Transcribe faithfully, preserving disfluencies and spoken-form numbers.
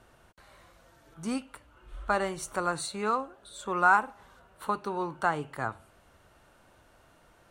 Dic per a instal·lació solar fotovoltaica.